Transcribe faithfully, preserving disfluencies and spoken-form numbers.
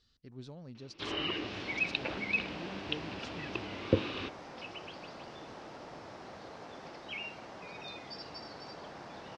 It was only just a screwdriver, just a really, really big screwdriver.